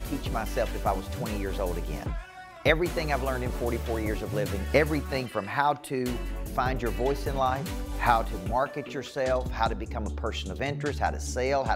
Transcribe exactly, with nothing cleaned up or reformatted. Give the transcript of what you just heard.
teach myself if I was twenty years old again. Everything I've learned in forty-four years of living, everything from how to find your voice in life, how to market yourself, how to become a person of interest, how to sell, how